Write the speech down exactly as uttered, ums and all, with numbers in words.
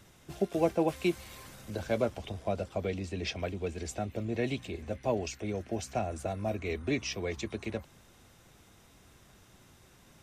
خو په ورته وخت کې د خیبر پښتونخوا د قبایلی ضلع شمالي وزیرستان په میرالي کې د پاوش په یو پوسټه ځان مرګ بریټ شوی چې پکې د